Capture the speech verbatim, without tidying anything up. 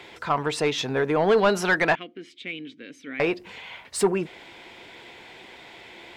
conversation. They're the only ones that are going to help us change this, right? So we